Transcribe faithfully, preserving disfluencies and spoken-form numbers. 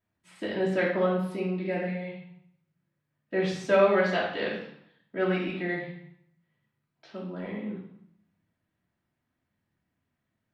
sit in a circle and sing together. They're so receptive, really eager to learn.